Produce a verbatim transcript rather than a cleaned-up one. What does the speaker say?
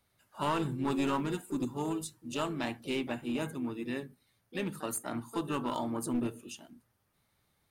حال مدیرعامل فودهولز جان مکی و هیئت مدیره نمیخواستند خود را به آمازون بفروشند.